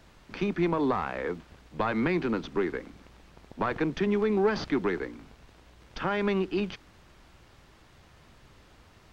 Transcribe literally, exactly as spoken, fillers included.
Keep him alive by maintenance breathing, by continuing rescue breathing, timing each